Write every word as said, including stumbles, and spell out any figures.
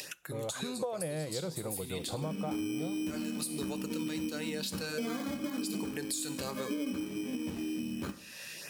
그 한 번에 예를 들어서 이런 거죠. 점화가 악력.